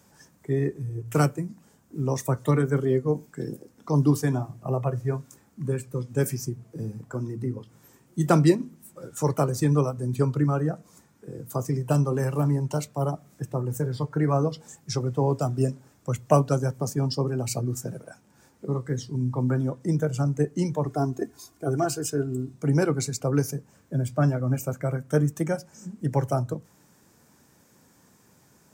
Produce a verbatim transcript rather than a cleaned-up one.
que eh, traten los factores de riesgo que conducen a, a la aparición de estos déficits eh, cognitivos. Y también eh, fortaleciendo la atención primaria, eh, facilitándoles herramientas para establecer esos cribados y sobre todo también pues, pautas de actuación sobre la salud cerebral. Yo creo que es un convenio interesante, importante, que además es el primero que se establece en España con estas características y, por tanto,